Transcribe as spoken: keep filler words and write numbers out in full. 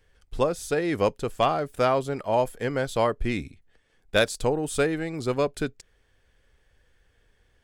Plus, save up to five thousand dollars off M S R P. That's total savings of up to